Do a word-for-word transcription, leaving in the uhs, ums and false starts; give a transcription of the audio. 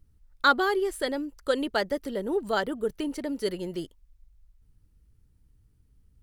అబార్యసనం కొన్ని పద్ధతులను వారు గుర్తించడం జరిగింది.